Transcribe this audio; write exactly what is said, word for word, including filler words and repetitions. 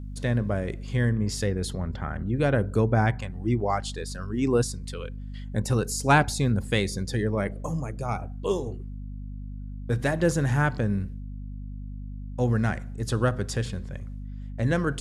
understand it by hearing me say this one time. You got to go back and rewatch this and re-listen to it until it slaps you in the face, until you're like, oh my God, boom. But that doesn't happen overnight. It's a repetition thing. And number two,